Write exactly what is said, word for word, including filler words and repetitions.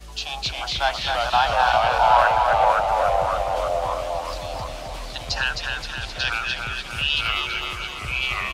Change perspective that I have.